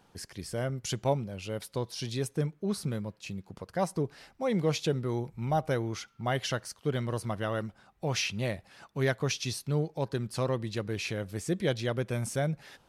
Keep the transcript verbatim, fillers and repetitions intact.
z Chrisem. Przypomnę, że w sto trzydziestym ósmym odcinku podcastu moim gościem był Mateusz Majchrzak, z którym rozmawiałem o śnie, o jakości snu, o tym, co robić, aby się wysypiać i aby ten sen